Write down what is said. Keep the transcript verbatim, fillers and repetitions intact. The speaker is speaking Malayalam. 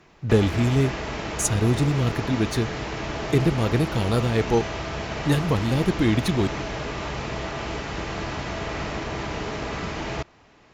ഡൽഹിയിലെ സരോജിനി മാർക്കറ്റിൽ വെച്ച് എന്റെ മകനെ കാണാതായപ്പോ ഞാൻ വല്ലാതെ പേടിച്ചുപോയി.